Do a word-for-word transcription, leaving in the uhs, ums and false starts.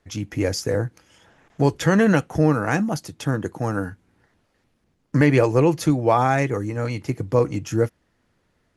G P S there. Well, turning a corner, I must have turned a corner maybe a little too wide, or you know, you take a boat and you drift